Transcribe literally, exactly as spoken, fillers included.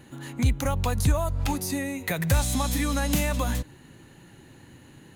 не пропадет путей. Когда смотрю на небо,